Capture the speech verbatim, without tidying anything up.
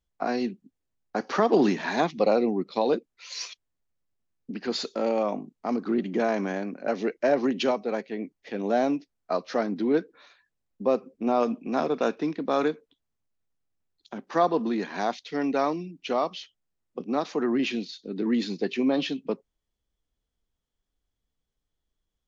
I I probably have, but I don't recall it because um, I'm a greedy guy, man. Every every job that I can can land, I'll try and do it. But now now that I think about it, I probably have turned down jobs, but not for the reasons the reasons that you mentioned, but